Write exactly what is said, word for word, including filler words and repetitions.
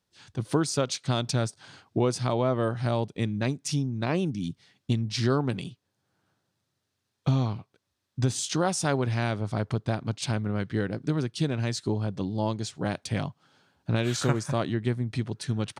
The first such contest was, however, held in nineteen ninety in Germany. Oh, the stress I would have if I put that much time into my beard. There was a kid in high school who had the longest rat tail, and I just always thought, you're giving people too much